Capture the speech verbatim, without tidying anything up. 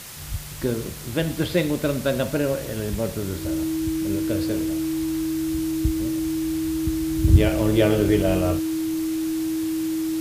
que ventos ten o treinta en pero el muerto de estado, el cáncer. Ya, ya lo vi la